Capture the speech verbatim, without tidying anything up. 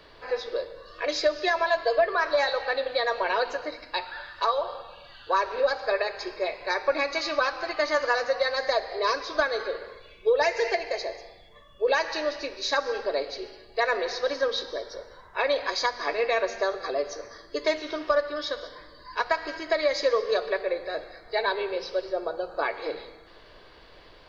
आणि शेवटी आम्हाला दगड मारले या लोकांनी, म्हणजे यांना म्हणावंच तरी काय. अहो वादविवाद करण्यात ठीक आहे काय, पण ह्याच्याशी वाद तरी कशात घालायचं ज्यांना त्या ज्ञान सुद्धा नाही ठेवलं. बोलायचं तरी कशाच, मुलांची नुसती दिशाभूल करायची, त्यांना मेस्मरिझम शिकवायचं आणि अशा खाण्याड्या रस्त्यावर घालायचं की ते तिथून परत येऊ शकत. आता कितीतरी असे रोगी आपल्याकडे येतात ज्यांना आम्ही मेस्मरिझम मधून काढले.